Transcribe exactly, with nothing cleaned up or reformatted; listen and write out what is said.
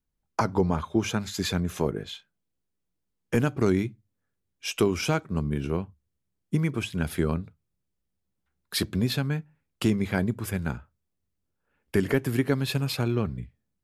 αγκομαχούσαν στις ανηφόρες. Ένα πρωί, στο Ουσάκ νομίζω, ή μήπως στην Αφιόν, ξυπνήσαμε και η μηχανή πουθενά. Τελικά τη βρήκαμε σε ένα σαλόνι.